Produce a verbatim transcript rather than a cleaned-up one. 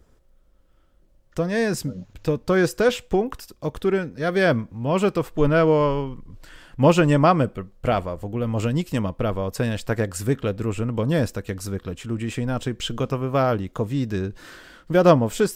To nie jest, to, to jest też punkt, o którym, ja wiem, może to wpłynęło, może nie mamy prawa, w ogóle może nikt nie ma prawa oceniać tak jak zwykle drużyn, bo nie jest tak jak zwykle, ci ludzie się inaczej przygotowywali, covidy, wiadomo, wszyscy